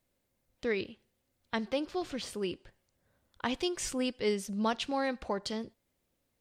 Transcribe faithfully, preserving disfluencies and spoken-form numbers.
Three, I'm thankful for sleep. I think sleep is much more important